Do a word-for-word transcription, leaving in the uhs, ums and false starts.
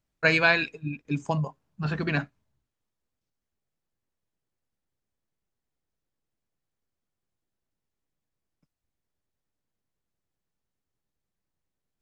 Por ahí va el, el- el fondo. No sé qué opinas.